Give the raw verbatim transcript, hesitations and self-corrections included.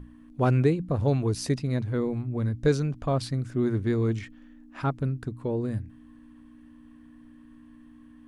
One day Pahom was sitting at home when a peasant passing through the village happened to call in.